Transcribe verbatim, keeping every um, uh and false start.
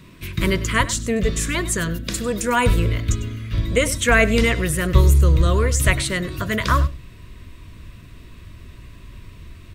and attached through the transom to a drive unit. This drive unit resembles the lower section of an out